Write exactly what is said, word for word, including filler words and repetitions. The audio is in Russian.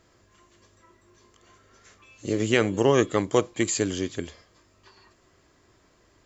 евген бро и компот пиксель житель